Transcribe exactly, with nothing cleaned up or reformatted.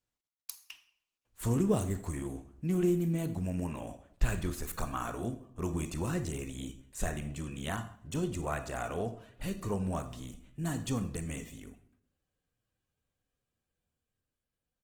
Bũrũri wa Gĩkũyũ nĩ ũrĩ nime ngumo mũno ta Joseph Kamaru, Rũgwĩti wa Njeri, Salim Junior, George Wanjaro, Hekro Mwangi na John De Matthew.